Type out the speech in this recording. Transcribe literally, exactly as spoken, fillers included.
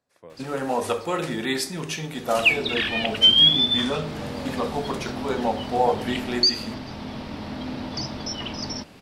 Imamo zaprli resni učinki take, da jih bomo občutili in videli, jih lahko pričakujemo po dveh letih.